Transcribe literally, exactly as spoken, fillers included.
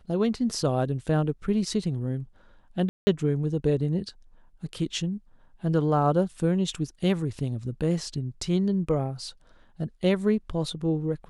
They went inside and found a pretty sitting room and a bedroom with a bed in it, a kitchen, and a larder furnished with everything of the best in tin and brass, and every possible requisite